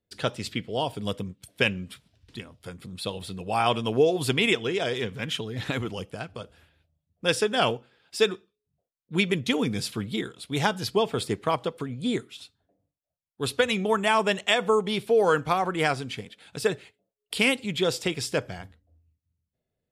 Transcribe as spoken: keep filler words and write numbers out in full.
cut these people off and let them fend, you know, fend for themselves in the wild and the wolves immediately. I eventually I would like that. But I said, no, I said, we've been doing this for years. We have this welfare state propped up for years. We're spending more now than ever before, and poverty hasn't changed. I said, can't you just take a step back